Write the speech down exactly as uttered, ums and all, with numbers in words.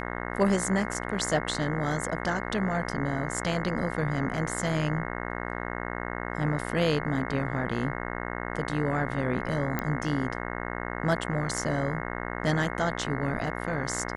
for his next perception was of Doctor Martineau standing over him and saying, "I'm afraid, my dear Hardy, that you are very ill indeed, much more so than I thought you were at first."